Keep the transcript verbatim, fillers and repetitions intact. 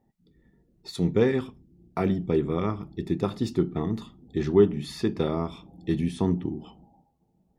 Son père, Ali Payvar, était artiste peintre et jouait du setar et du santour.